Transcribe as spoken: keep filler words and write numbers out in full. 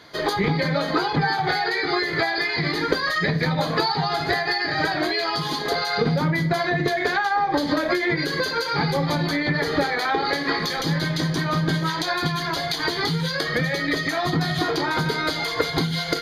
Y que los hombres feliz, muy feliz, deseamos todos en esta reunión. Tus amistades llegamos aquí a compartir esta gran bendición. Bendición de mamá, bendición de papá.